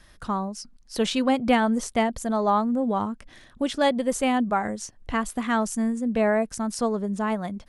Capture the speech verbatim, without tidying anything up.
calls. So she went down the steps and along the walk, which led to the sandbars, past the houses and barracks on Sullivan's Island.